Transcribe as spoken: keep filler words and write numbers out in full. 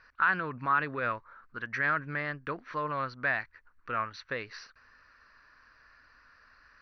I knowed mighty well that a drownded man don't float on his back, but on his face.